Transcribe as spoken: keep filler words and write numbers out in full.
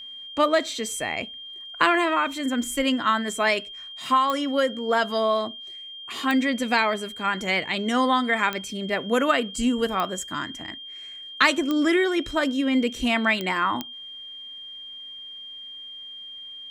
But let's just say I don't have options. I'm sitting on this like Hollywood level, hundreds of hours of content. I no longer have a team debt. What do I do with all this content? I could literally plug you into Cam right now.